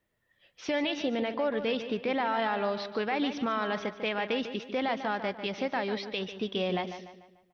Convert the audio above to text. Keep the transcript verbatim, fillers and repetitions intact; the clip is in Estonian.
See on esimene kord Eesti teleajaloos, kui välismaalased teevad Eestis telesaadet ja seda just eesti keeles.